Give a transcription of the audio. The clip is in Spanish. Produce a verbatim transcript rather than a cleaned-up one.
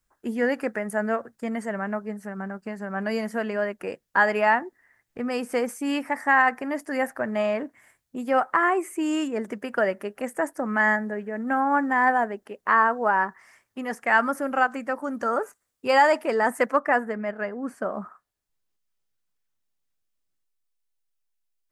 Y yo de que pensando, ¿quién es su hermano? ¿Quién es su hermano? ¿Quién es su hermano? Y en eso le digo de que, Adrián. Y me dice, sí, jaja, ¿que no estudias con él? Y yo, ay, sí. Y el típico de que, ¿qué estás tomando? Y yo, no, nada, de que agua. Y nos quedamos un ratito juntos. Y era de que las épocas de me rehúso.